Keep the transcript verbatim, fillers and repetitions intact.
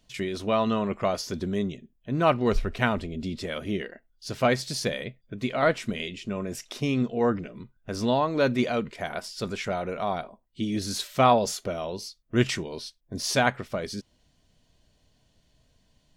History is well known across the Dominion, and not worth recounting in detail here. Suffice to say that the Archmage, known as King Orgnum, has long led the outcasts of the Shrouded Isle. He uses foul spells, rituals, and sacrifices